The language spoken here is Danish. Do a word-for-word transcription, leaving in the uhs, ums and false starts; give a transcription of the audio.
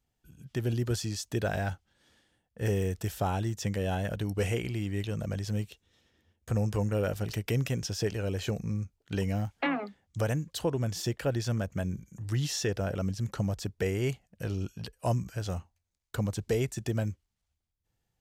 det er vel lige præcis det, der er øh, det farlige, tænker jeg, og det ubehagelige i virkeligheden, at man ligesom ikke på nogle punkter i hvert fald kan genkende sig selv i relationen længere. Mm. Hvordan tror du, man sikrer ligesom, at man resetter, eller man ligesom kommer tilbage, eller om, altså kommer tilbage til det, man